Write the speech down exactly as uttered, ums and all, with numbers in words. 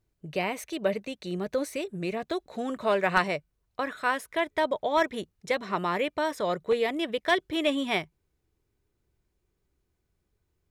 Gas की बढ़ती कीमतों से मेरा तो ख़ून खौल रहा है और ख़ासकर तब और भी जब हमारे पास और कोई अन्य विकल्प भी नहीं है।